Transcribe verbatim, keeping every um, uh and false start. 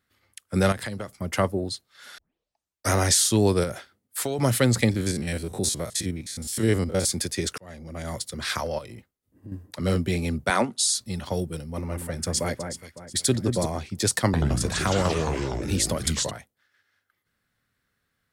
And then I came back from my travels and I saw that four of my friends came to visit me over the course of about two weeks and three of them burst into tears crying when I asked them, how are you? Mm. I remember being in Bounce in Holborn and one of my friends, I was like, we stood at the bar, he just come in and I said, how are you? And he started to cry.